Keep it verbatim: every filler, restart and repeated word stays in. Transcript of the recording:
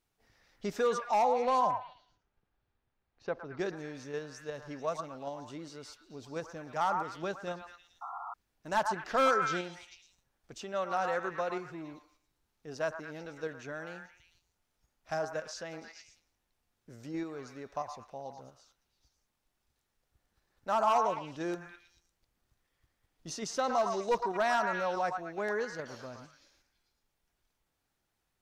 He feels all alone. Except for the good news is that he wasn't alone. Jesus was with him. God was with him. And that's encouraging. But you know, not everybody who is at the end of their journey has that same view as the Apostle Paul does. Not all of them do. You see, some of them will look around and they'll like, well, where is everybody?